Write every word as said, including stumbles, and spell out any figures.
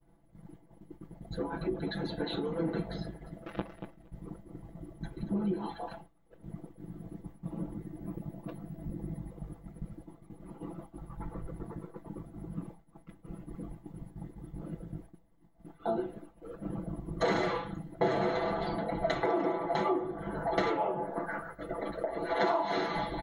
so I can fix the Special Olympics. Make money off of them.